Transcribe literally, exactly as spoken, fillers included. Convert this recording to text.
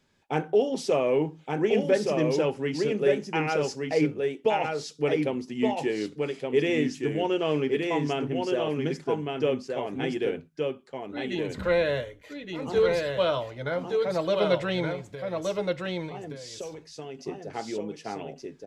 And also, and reinvented also himself recently, reinvented himself recently a boss as when it comes to YouTube. When it comes it to is YouTube. the one and only, the it con man himself, only, Mister Con man Doug himself. Con. How you doing, Doug Con? How you doing, Craig? Greetings, I'm doing Craig. well. You know, I'm doing kind of living the dream. You know? Kind of living the dream these days. I am so excited to have you on the channel.